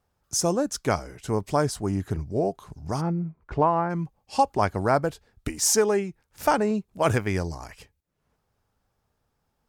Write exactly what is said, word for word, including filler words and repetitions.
So let's go to a place where you can walk, run, climb, hop like a rabbit, be silly, funny, whatever you like.